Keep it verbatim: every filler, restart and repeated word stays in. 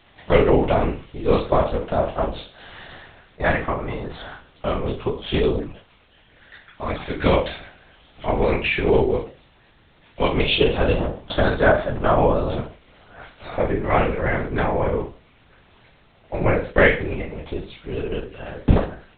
Verloren. He was part of that house. The only problem is, I was put to field. I forgot. I wasn't sure what, what my shit had in it. Turns out I had no oil. I've been running around with no oil. And when it's breaking in, it is really, really bad.